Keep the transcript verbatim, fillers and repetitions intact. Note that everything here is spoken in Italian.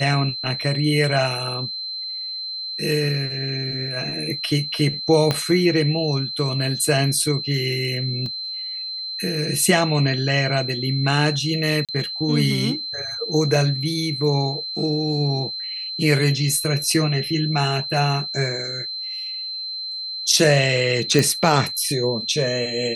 una carriera eh, che, che può offrire molto, nel senso che eh, siamo nell'era dell'immagine, per cui mm-hmm. eh, o dal vivo o in registrazione filmata eh, c'è, c'è spazio, c'è